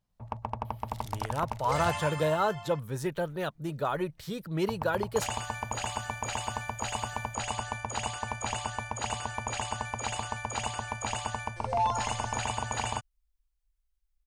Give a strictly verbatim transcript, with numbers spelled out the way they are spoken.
मेरा पारा चढ़ गया जब विज़िटर ने अपनी गाड़ी ठीक मेरी गाड़ी के